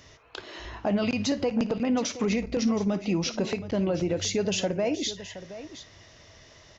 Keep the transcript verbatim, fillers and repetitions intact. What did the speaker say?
Analitza tècnicament els projectes normatius que afecten la direcció de serveis